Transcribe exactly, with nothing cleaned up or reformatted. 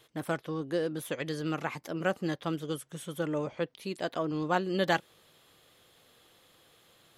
نفرت وجاء بالسعودية زمن راحت أمرتنا توم زجاج كسوز الله وحتي أتأون موبايل ندر